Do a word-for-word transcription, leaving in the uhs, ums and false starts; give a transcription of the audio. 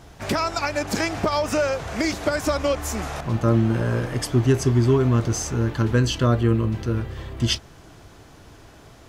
Kann eine Trinkpause nicht besser nutzen. Und dann äh, explodiert sowieso immer das äh, Karl-Benz-Stadion und äh, die